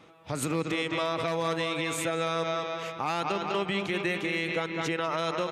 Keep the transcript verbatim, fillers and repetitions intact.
হযরতে মা হাওয়া আলাইহিস সালাম আদম নবীকে দেখে কাঁদছেন। আদম